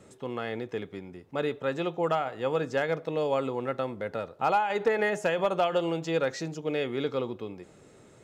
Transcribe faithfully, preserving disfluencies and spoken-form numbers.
ఇస్తున్నాయని తెలిపింది. మరి ప్రజలు కూడా ఎవరి జాగ్రత్తలో వాళ్ళు ఉండటం బెటర్. అలా అయితేనే సైబర్ దాడుల నుంచి రక్షించుకునే వీలు కలుగుతుంది.